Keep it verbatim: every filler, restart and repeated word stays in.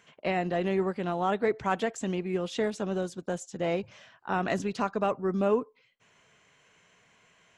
And I know you're working on a lot of great projects, and maybe you'll share some of those with us today um, as we talk about remote